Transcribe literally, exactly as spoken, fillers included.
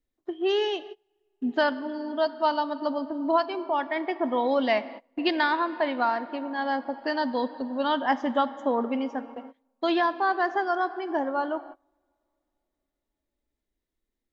ही जरूरत वाला मतलब बोलते हैं, बहुत ही इंपॉर्टेंट एक रोल है, क्योंकि ना हम परिवार के बिना रह सकते ना दोस्तों के बिना, और ऐसे जॉब छोड़ भी नहीं सकते। तो या तो आप ऐसा करो अपने घर वालों